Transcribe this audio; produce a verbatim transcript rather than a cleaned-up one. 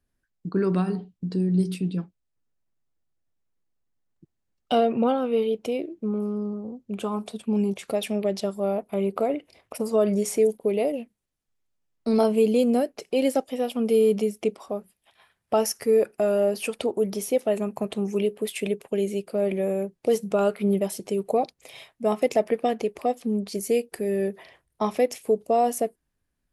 global de l'étudiant? Euh, moi, la vérité, mon... durant toute mon éducation, on va dire euh, à l'école, que ce soit au lycée ou au collège, on avait les notes et les appréciations des, des, des profs. Parce que, euh, surtout au lycée, par exemple, quand on voulait postuler pour les écoles euh, post-bac, université ou quoi, ben en fait, la plupart des profs nous disaient que, en fait, faut pas